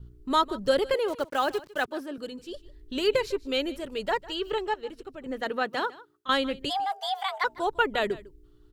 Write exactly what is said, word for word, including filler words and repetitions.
మాకు దొరకని ఒక ప్రాజెక్ట్ ప్రపోజల్ గురించి లీడర్షిప్ మేనేజర్ మీద తీవ్రంగా విరుచుకుపడిన తరువాత ఆయన టీంలో తీవ్రంగా కోప్పడ్డాడు.